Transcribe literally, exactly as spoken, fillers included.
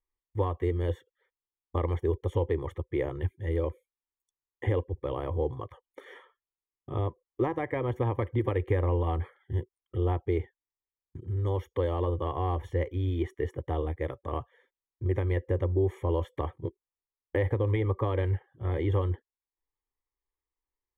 vaatii myös varmasti uutta sopimusta pian, niin ei ole helppo pelaaja hommata. Lähdetään käymään vähän vaikka divari kerrallaan läpi nostoja. Aloitetaan A F C Eastistä tällä kertaa. Mitä mietteitä Buffalosta? Ehkä ton viime kauden ison